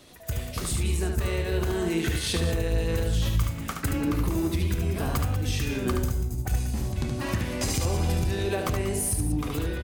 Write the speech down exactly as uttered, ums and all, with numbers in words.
Je suis un pèlerin et je cherche de me conduire à chemin. Les portes de la paix s'ouvrent.